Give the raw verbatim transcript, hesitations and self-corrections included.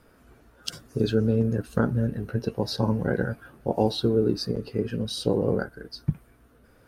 He has remained their frontman and principal songwriter while also releasing occasional solo records.